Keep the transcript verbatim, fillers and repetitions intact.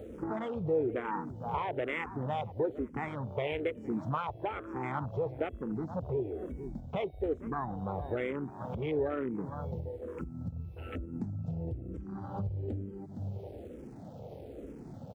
Hey, dude, uh, I've been after that bushy-tailed bandit since my foxhound just up and disappeared. Take this bone, my friend. You earned it.